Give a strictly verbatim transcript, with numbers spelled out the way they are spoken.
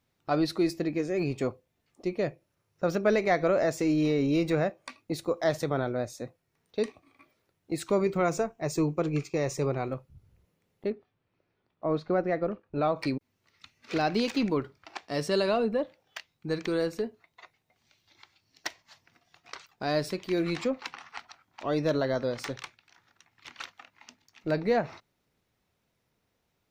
अब इसको इस तरीके से खींचो, ठीक है। सबसे पहले क्या करो, ऐसे ये ये जो है इसको ऐसे बना लो, ऐसे, ठीक। इसको भी थोड़ा सा ऐसे ऊपर खींच के ऐसे बना लो, ठीक। और उसके बाद क्या करो, लाओ कीबोर्ड, ला दिए कीबोर्ड, ऐसे लगाओ इधर इधर की वजह से, ऐसे की ओर खींचो और इधर लगा दो, ऐसे लग गया।